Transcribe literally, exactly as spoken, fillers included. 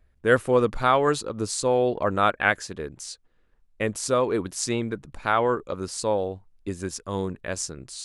Therefore, the powers of the soul are not accidents, and so it would seem that the power of the soul is its own essence.